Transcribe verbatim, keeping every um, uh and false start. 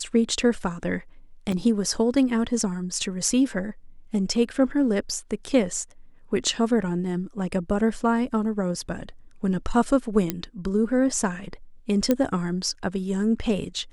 reached her father, and he was holding out his arms to receive her and take from her lips the kiss which hovered on them like a butterfly on a rosebud, when a puff of wind blew her aside into the arms of a young page